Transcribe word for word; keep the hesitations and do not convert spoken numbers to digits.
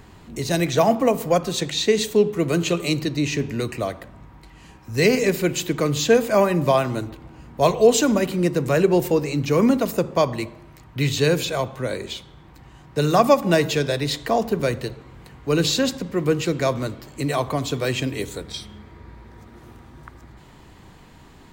is an example of what a successful provincial entity should look like. Their efforts to conserve our environment while also making it available for the enjoyment of the public deserves our praise. The love of nature that is cultivated will assist the provincial government in our conservation efforts.